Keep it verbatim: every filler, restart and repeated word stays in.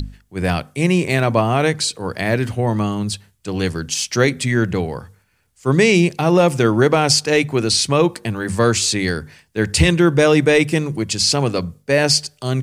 without any antibiotics or added hormones, delivered straight to your door. For me, I love their ribeye steak with a smoke and reverse sear, their tender belly bacon, which is some of the best uncooked